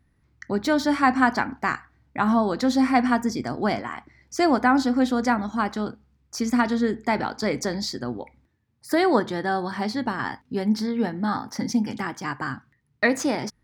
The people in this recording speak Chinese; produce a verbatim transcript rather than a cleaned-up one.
我就是害怕长大，然后我就是害怕自己的未来，所以我当时会说这样的话，就其实它就是代表最真实的我。所以我觉得我还是把原汁原貌呈现给大家吧。而且